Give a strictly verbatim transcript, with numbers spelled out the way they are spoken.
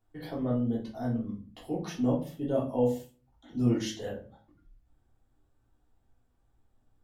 Kann man mit einem Druckknopf wieder auf Null stellen.